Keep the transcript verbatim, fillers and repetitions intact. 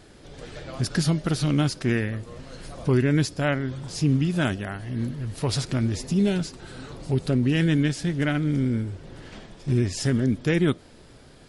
Es que son personas que podrían estar sin vida ya, en, en fosas clandestinas o también en ese gran eh, cementerio